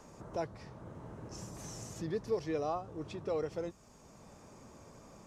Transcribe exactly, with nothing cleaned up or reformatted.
tak si vytvořila určitou referenci.